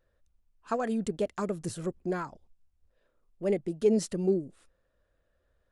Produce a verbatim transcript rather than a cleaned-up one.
How are you to get out of this rook now, when it begins to move?